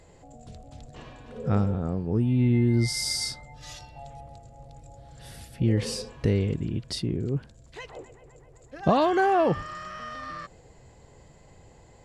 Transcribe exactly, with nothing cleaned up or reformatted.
Uh, we'll use Fierce Deity to... Oh no!